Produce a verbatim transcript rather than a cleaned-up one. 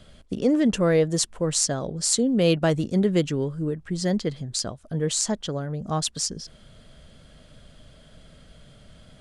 The inventory of this poor cell was soon made by the individual who had presented himself under such alarming auspices.